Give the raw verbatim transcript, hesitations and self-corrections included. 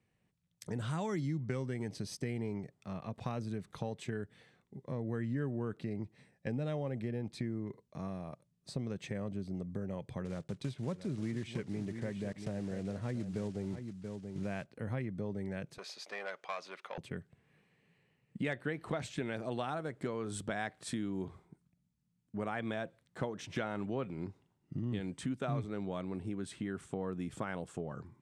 And how are you building and sustaining uh, a positive culture uh, where you're working? And then I want to get into uh, some of the challenges and the burnout part of that. But just what does leadership mean to Craig Dexheimer, and then how you building how you building that, or how you building that to sustain a positive culture? Yeah, great question. A lot of it goes back to when I met Coach John Wooden mm. in two thousand one mm. when he was here for the Final Four.